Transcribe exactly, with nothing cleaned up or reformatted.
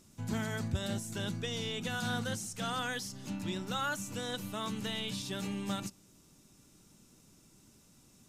Purpose, the bigger the scars. We lost the foundation, but